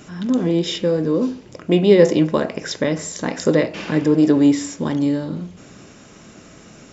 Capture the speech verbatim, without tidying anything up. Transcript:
I'm not really sure though. Maybe I'll just aim for like express like so that I don't need to waste one year